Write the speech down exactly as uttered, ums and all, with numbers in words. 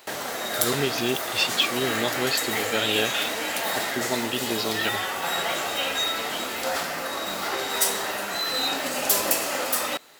Lomézé est située au nord-ouest de Verrières, la plus grande ville des environs.